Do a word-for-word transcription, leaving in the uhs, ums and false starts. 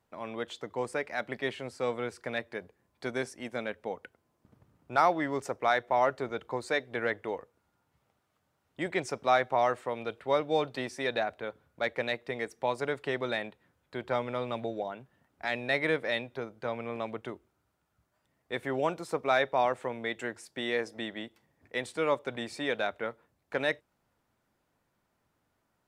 on which the COSEC application server is connected to this Ethernet port. Now we will supply power to the COSEC direct door. You can supply power from the twelve volt D C adapter by connecting its positive cable end to terminal number one and negative end to terminal number two. If you want to supply power from matrix P S B B instead of the D C adapter, connect